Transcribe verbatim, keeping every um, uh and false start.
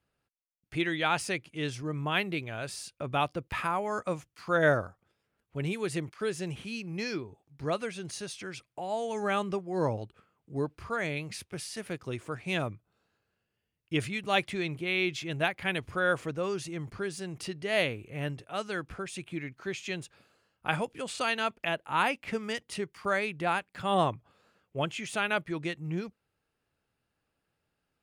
Peter Jasek is reminding us about the power of prayer. When he was in prison, he knew brothers and sisters all around the world were praying specifically for him. If you'd like to engage in that kind of prayer for those in prison today and other persecuted Christians, I hope you'll sign up at I commit to pray dot com. Once you sign up, you'll get new